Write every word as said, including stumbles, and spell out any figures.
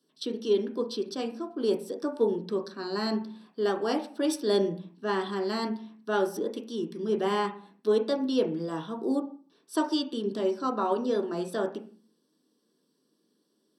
chứng kiến cuộc chiến tranh khốc liệt giữa các vùng thuộc Hà Lan là West Friesland và Hà Lan vào giữa thế kỷ thứ mười ba, với tâm điểm là Hochhut. Sau khi tìm thấy kho báu nhờ máy dò tịch